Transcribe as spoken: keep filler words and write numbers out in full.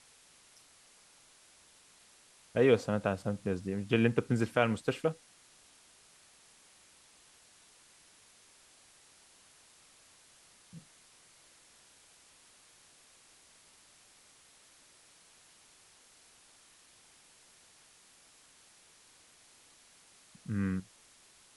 ايوه سمعت عن سانت ناس دي، مش دي اللي انت بتنزل فيها المستشفى؟ امم.